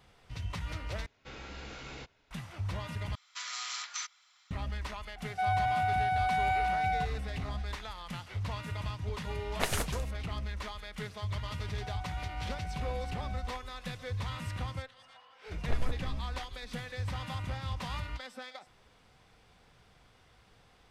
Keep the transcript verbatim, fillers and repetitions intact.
Anybody got all of me, share this on my film, man, missing.